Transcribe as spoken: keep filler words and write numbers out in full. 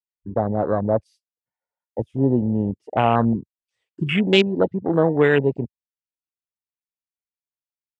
down that realm. That's that's really neat. Um, could you maybe let people know where they can